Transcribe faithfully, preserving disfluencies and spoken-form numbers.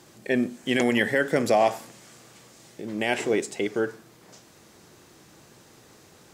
And you know, when your hair comes off, naturally it's tapered.